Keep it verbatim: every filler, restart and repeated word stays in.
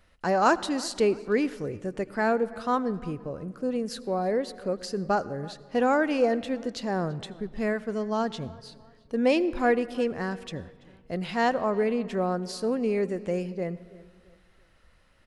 I ought to state briefly that the crowd of common people, including squires, cooks, and butlers, had already entered the town to prepare for the lodgings. The main party came after, and had already drawn so near that they had entered